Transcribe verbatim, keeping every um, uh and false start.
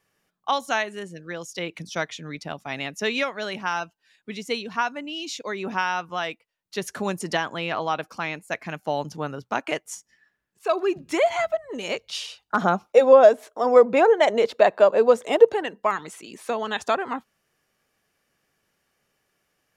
all sizes in real estate, construction, retail, finance. So you don't really have, would you say you have a niche, or you have like just coincidentally a lot of clients that kind of fall into one of those buckets? So we did have a niche. Uh-huh. It was, when we're building that niche back up, it was independent pharmacies. So when I started my